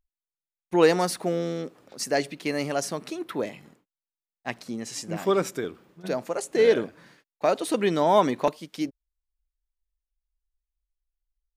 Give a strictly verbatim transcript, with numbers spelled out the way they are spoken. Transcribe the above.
problemas com cidade pequena em relação a quem tu é aqui nessa cidade. Um forasteiro. Né? Tu é um forasteiro. É. Qual é o teu sobrenome? Qual que... que...